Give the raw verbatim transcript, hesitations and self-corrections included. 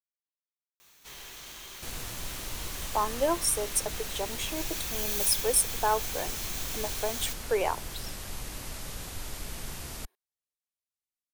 Bonneville sits at the juncture between the Swiss Vauclin and the French Prealps.